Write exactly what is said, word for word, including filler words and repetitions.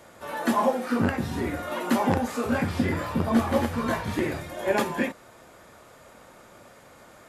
My whole collection, my whole selection, my whole collection, and I'm big.